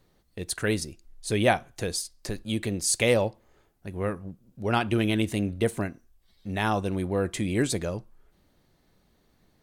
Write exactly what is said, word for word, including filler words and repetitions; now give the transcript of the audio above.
It's crazy. So yeah, to to you can scale. Like we're we're not doing anything different now than we were two years ago.